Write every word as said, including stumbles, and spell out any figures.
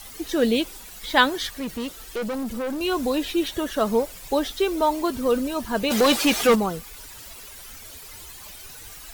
আঞ্চলিক, সাংস্কৃতিক এবং ধর্মীয় বৈশিষ্ট্য সহ পশ্চিমবঙ্গ ধর্মীয়ভাবে বৈচিত্র্যময়।